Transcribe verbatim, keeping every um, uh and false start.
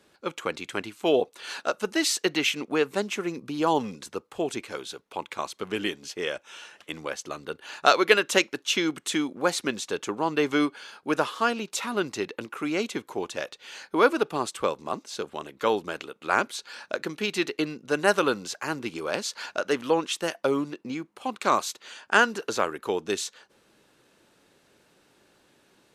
of twenty twenty-four. Uh, for this edition, we're venturing beyond the porticos of podcast pavilions here in West London. Uh, we're going to take the tube to Westminster to rendezvous with a highly talented and creative quartet who over the past twelve months have won a gold medal at Labs, uh, competed in the Netherlands and the U S. Uh, they've launched their own new podcast. And as I record this,